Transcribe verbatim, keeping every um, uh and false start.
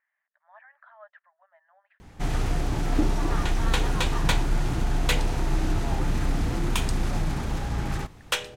The Modern College for Women only...